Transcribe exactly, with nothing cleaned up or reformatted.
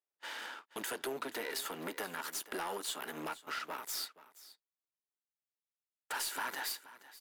und verdunkelte es von Mitternachtsblau zu einem matten Schwarz. Was war das?